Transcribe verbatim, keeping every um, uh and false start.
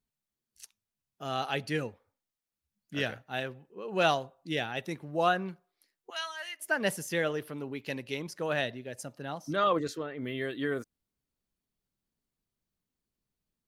Uh, I do. Yeah. Okay. I, well, yeah, I think one, well, it's not necessarily from the weekend of games. Go ahead. You got something else? No, we just want, I mean, you're, you're,